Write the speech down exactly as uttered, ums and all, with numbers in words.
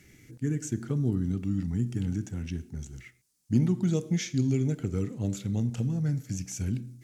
gerekse kamuoyuna duyurmayı genelde tercih etmezler. bin dokuz yüz altmış yıllarına kadar antrenman tamamen fiziksel,